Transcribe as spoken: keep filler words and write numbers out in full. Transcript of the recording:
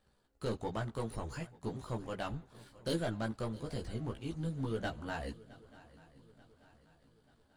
Cửa của ban công phòng khách cũng không có đóng, tới gần ban công có thể thấy một ít nước mưa đọng lại.